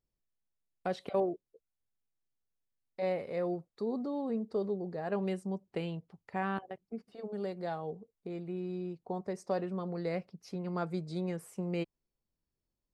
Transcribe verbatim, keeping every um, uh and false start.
Acho que é o, é, é o Tudo em Todo Lugar ao Mesmo Tempo. Cara, que filme legal. Ele conta a história de uma mulher que tinha uma vidinha assim